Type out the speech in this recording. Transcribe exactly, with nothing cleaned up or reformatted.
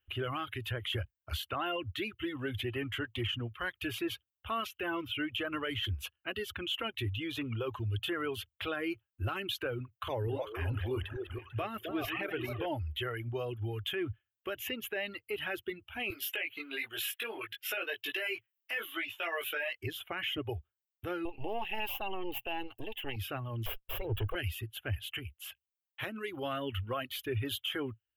Molecular architecture, a style deeply rooted in traditional practices passed down through generations and is constructed using local materials, clay, limestone, coral and wood. Bath was heavily bombed during World War Two, but since then it has been painstakingly restored so that today every thoroughfare is fashionable, though more hair salons than literary salons seem to grace its fair streets. Henry Wilde writes to his children,